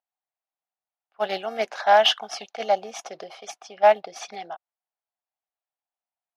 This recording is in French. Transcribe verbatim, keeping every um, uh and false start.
Pour les longs métrages, consulter la liste de festivals de cinéma.